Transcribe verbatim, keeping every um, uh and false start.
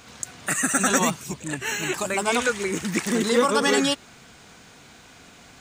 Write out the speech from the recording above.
Ang dalawa. Nag-deliver kami ng